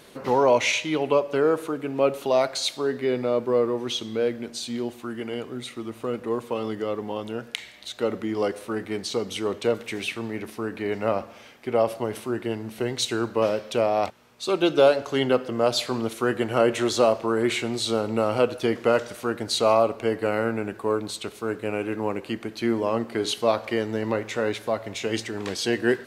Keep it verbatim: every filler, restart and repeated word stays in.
Door all shield up there, friggin' mud flax, friggin' uh, brought over some magnet seal friggin' antlers for the front door, finally got them on there. It's got to be like friggin' sub-zero temperatures for me to friggin' uh, get off my friggin' Finkster, but uh, so I did that and cleaned up the mess from the friggin' Hydros operations, and uh, had to take back the friggin' saw to pig iron in accordance to friggin' I didn't want to keep it too long because fucking they might try fucking shystering my cigarette.